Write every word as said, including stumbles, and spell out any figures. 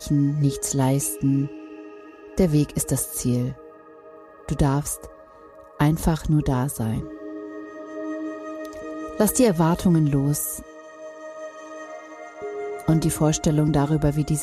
nichts leisten. Der Weg ist das Ziel. Du darfst einfach nur da sein. Lass die Erwartungen los und die Vorstellung darüber, wie diese